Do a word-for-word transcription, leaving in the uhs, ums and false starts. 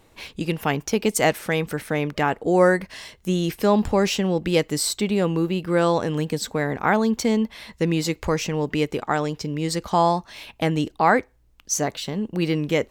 You can find tickets at frame for frame dot org. The film portion will be at the Studio Movie Grill in Lincoln Square in Arlington. The music portion will be at the Arlington Music Hall. And the art section, we didn't get